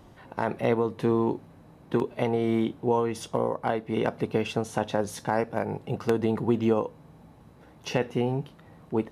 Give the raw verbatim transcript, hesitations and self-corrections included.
I'm able to do any voice or I P applications such as Skype, and including video chatting with